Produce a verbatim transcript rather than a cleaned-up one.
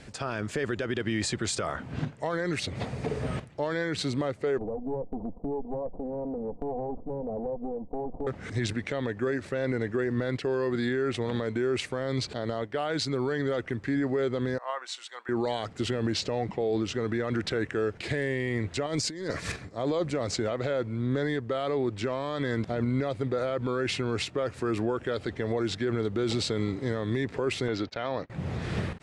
Time favorite W W E superstar? Arn Anderson. Arn Anderson is my favorite. I grew up as a kid watching him and the Four Horsemen. I love the Enforcer. He's become a great friend and a great mentor over the years, one of my dearest friends. And now guys in the ring that I've competed with, I mean, obviously there's going to be Rock, there's going to be Stone Cold, there's going to be Undertaker, Kane, John Cena. I love John Cena. I've had many a battle with John, and I have nothing but admiration and respect for his work ethic and what he's given to the business, and, you know, me personally as a talent.